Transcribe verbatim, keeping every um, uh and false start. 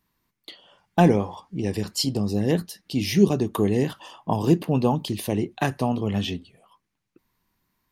Alors, il avertit Dansaert, qui jura de colère en répondant qu'il fallait attendre l'ingénieur.